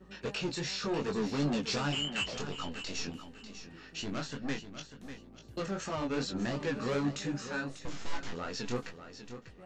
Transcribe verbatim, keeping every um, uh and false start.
The kids are sure they will win the giant vegetable competition. She must admit, of her father's Mega Grow two thousand fertilizer took.